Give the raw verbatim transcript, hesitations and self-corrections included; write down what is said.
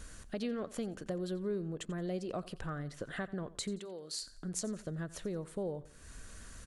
I do not think that there was a room which my lady occupied that had not two doors, and some of them had three or four.